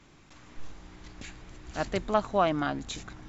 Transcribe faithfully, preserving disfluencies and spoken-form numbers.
а ты плохой мальчик